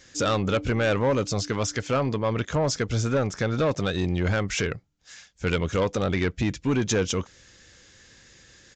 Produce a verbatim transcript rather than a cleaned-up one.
det andra primärvalet som ska vaska fram de amerikanska presidentkandidaterna i New Hampshire. För demokraterna ligger Pete Buttigieg och